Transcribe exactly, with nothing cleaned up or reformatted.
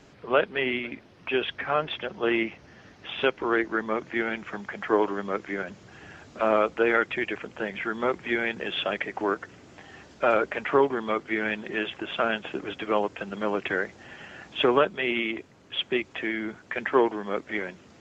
let me just constantly separate remote viewing from controlled remote viewing. Uh, they are two different things. Remote viewing is psychic work. Uh, controlled remote viewing is the science that was developed in the military. So let me speak to controlled remote viewing.